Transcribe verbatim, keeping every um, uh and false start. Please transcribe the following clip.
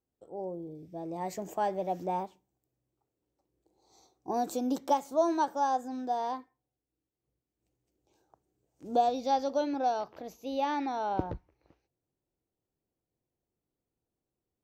Oy, bəli, Haşim faul verə bilər. Onun üçün diqqətli olmaq lazımdır. Bəli, icazə qoymuruq. Cristiano.